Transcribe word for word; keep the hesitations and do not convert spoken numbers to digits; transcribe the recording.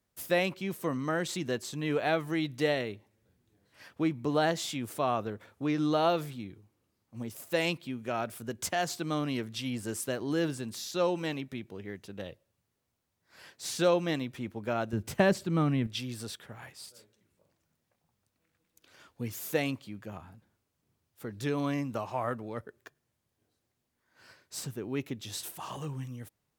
Thank you for mercy that's new every day. We bless you, Father. We love you. And we thank you, God, for the testimony of Jesus that lives in so many people here today. So many people, God, the testimony of Jesus Christ. We thank you, God, for doing the hard work so that we could just follow in your